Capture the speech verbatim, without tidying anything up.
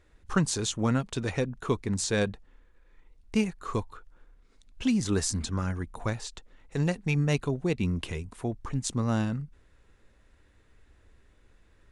Princess went up to the head cook and said, "Dear cook, please listen to my request and let me make a wedding cake for Prince Milan."